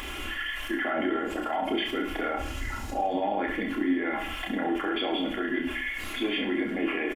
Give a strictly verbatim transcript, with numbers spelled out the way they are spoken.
you're trying to accomplish. But uh, all in all, I think we, uh, you know, we put ourselves in a very good position. We didn't make a